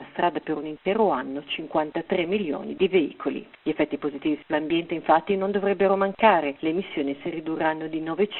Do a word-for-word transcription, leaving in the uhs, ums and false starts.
La strada per un intero anno cinquantatré milioni di veicoli. Gli effetti positivi sull'ambiente infatti non dovrebbero mancare, le emissioni si ridurranno di novecento